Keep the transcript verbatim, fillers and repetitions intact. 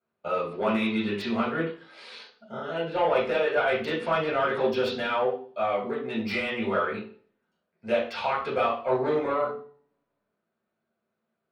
of one eighty to two hundred. Uh, I don't like that. I did find an article just now, uh, written in January, that talked about a rumor